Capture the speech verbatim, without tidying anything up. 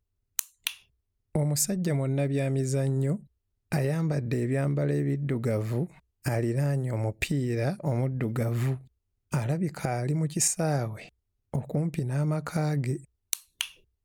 Omusajja munnabyamizannyo ayambadde ebyambalo ebiddugavu aliraanye omupiira omuddugavu. Alabika ali mu kisaawe okumpi n'amaka ge.